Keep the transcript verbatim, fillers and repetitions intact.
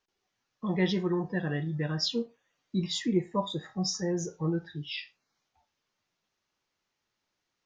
Engagé volontaire à la Libération, il suit les forces françaises en Autriche.